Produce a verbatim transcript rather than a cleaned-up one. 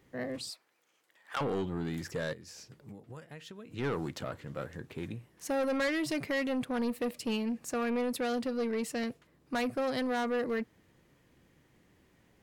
How old were these guys? What, what actually? What year are we talking about here, Katie? So the murders occurred in twenty fifteen. So I mean, it's relatively recent. Michael and Robert were